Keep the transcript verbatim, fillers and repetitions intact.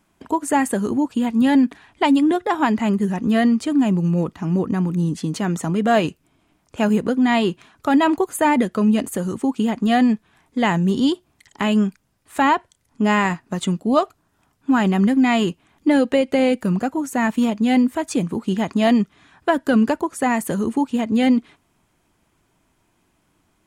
quốc gia sở hữu vũ khí hạt nhân là những nước đã hoàn thành thử hạt nhân trước ngày mùng một tháng một năm một nghìn chín trăm sáu mươi bảy. Theo hiệp ước này, có năm quốc gia được công nhận sở hữu vũ khí hạt nhân là Mỹ, Anh, Pháp, Nga và Trung Quốc. Ngoài năm nước này, en pê tê cấm các quốc gia phi hạt nhân phát triển vũ khí hạt nhân và cấm các quốc gia sở hữu vũ khí hạt nhân